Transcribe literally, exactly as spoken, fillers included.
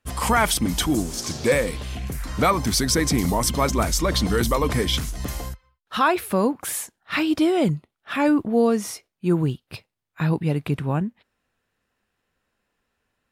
Craftsman tools today. Valid through six eighteen while supplies last. Selection varies by location. Hi folks, how you doing? How was your week? I hope you had a good one.